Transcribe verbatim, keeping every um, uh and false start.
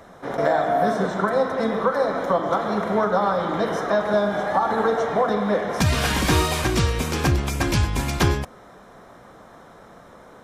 And this is Grant and Greg from ninety-four point nine Mix F M's Bobby Rich Morning Mix.